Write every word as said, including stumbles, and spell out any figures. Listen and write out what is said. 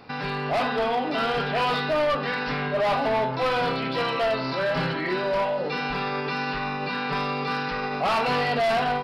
I'm gonna tell a story that I hope will teach a lesson to you all. I lay down